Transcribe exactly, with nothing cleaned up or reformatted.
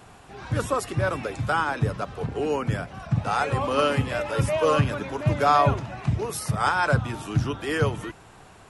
Pessoas que vieram da Itália, da Polônia, da Alemanha, da Espanha, de Portugal, os árabes, os judeus.